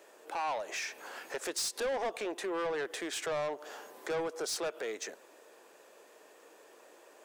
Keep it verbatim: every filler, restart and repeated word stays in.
polish. If it's still hooking too early or too strong, go with the slip agent.